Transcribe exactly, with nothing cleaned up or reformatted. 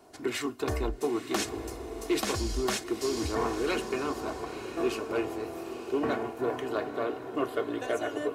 Resulta que al poco tiempo, esta cultura que podemos llamar de la esperanza desaparece por una cultura que es la actual norteamericana, como